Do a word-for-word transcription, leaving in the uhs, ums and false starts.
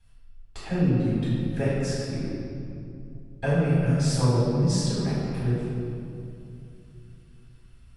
Told you to vex you. Only I saw Mister Ratcliffe.